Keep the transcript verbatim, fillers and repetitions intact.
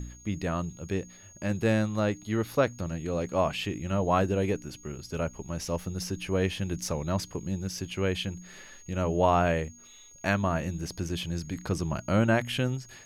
be down a bit. And then, like, you reflect on it. You're like, oh, shit, you know, why did I get this bruise? Did I put myself in this situation? Did someone else put me in this situation? You know, why am I in this position? Is it because of my own actions?